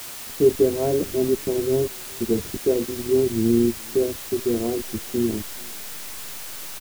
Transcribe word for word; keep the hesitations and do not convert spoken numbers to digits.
fédérale indépendante sous la supervision du ministère fédéral des Finances.